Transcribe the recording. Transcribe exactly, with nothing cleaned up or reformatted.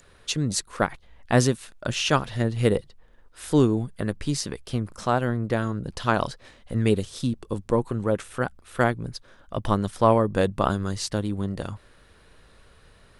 chimneys cracked, as if a shot had hit it, flew, and a piece of it came clattering down the tiles and made a heap of broken red fra- fragments upon the flower bed by my study window.